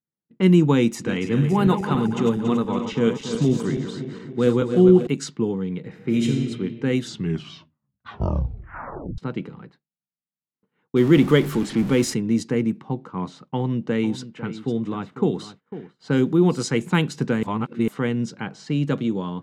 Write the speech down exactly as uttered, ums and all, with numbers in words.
Anyway today, then why not come and join one of our church small groups where we're all exploring Ephesians with Dave Smith's study guide. We're really grateful to be basing these daily podcasts on Dave's Transformed Life course. So we want to say thanks to Dave and our friends at C W R